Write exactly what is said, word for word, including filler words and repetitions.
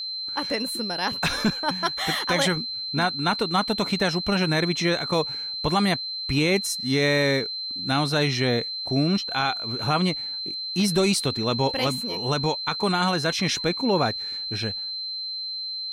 A ten smrad. Takže na, na, to, na toto chytáš úplne, že nervy, čiže ako podľa mňa piec je naozaj, že kumšt a hlavne ísť do istoty, lebo, lebo, lebo ako náhle začneš špekulovať, že